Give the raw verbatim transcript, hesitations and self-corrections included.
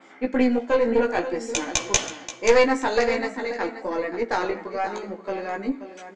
ఇప్పుడు ఈ ముక్కలు ఇందులో కలిపిస్తున్నాను. ఏవైనా చల్లగైనా సరే కలుపుకోవాలండి, తాలింపు కానీ ముక్కలు కానీ